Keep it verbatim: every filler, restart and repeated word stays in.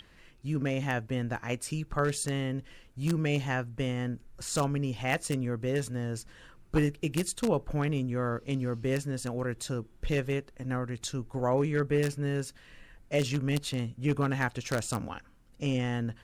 You may have been the I T person. You may have been so many hats in your business, but it, it gets to a point in your in your business, in order to pivot, in order to grow your business, as you mentioned, you're going to have to trust someone. And